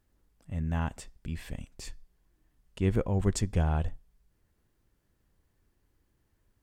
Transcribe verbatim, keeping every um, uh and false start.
and not be faint. Give it over to God.